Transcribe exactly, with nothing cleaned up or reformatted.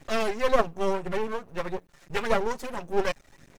เออเรื่องของกูจะไม่รู้อย่าไปอย่าไปอยากรู้ชีวิตของกูเลย